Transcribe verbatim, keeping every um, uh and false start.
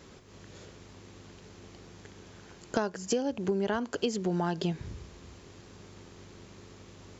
как сделать бумеранг из бумаги